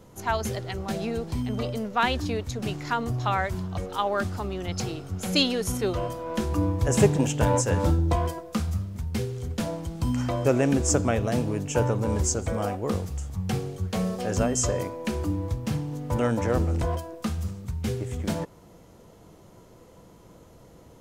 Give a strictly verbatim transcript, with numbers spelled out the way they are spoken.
House at N Y U, and we invite you to become part of our community. See you soon. As Wittgenstein said, the limits of my language are the limits of my world. As I say, learn German.